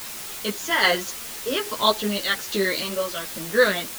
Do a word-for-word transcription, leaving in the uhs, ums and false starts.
it says if alternate exterior angles are congruent,